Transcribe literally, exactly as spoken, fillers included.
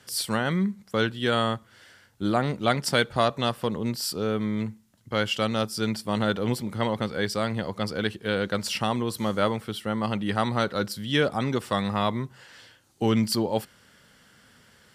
SRAM, weil die ja Lang- Langzeitpartner von uns ähm, bei Standards sind, waren halt, muss, kann man auch ganz ehrlich sagen, hier auch ganz ehrlich, äh, ganz schamlos mal Werbung für SRAM machen. Die haben halt, als wir angefangen haben und so auf